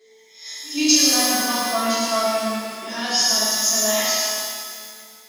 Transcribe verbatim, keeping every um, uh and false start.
Due to lack of authorized programming, you have to select